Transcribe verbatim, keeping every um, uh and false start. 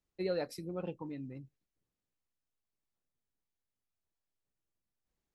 de acción que me recomienden.